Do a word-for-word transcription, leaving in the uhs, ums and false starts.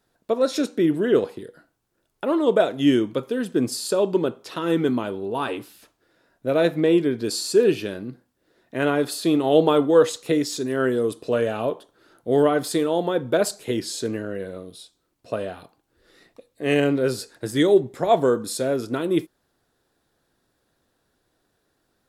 But let's just be real here. I don't know about you, but there's been seldom a time in my life that I've made a decision and I've seen all my worst case scenarios play out, or I've seen all my best case scenarios play out. And as, as the old proverb says, ninety